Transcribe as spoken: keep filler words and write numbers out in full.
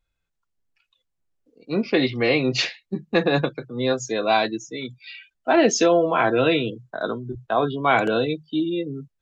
Infelizmente, pra minha ansiedade, assim, pareceu uma aranha, cara, um tal de uma aranha que